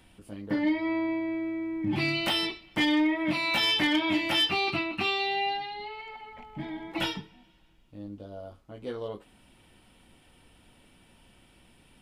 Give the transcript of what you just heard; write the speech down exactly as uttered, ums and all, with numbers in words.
the finger. And uh, I get a little